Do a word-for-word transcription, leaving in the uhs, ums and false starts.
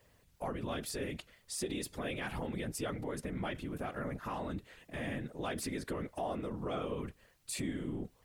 R B Leipzig, City is playing at home against Young Boys. They might be without Erling Haaland, and Leipzig is going on the road to